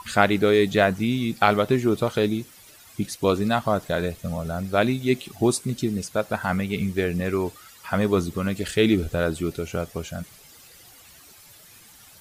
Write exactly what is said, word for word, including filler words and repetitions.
خریدای جدید، البته ژوتا خیلی فیکس بازی نخواهد کرد احتمالاً، ولی یک حسنی که نسبت به همه این ورنر و همه بازیکنایی که خیلی بهتر از ژوتا شاید باشن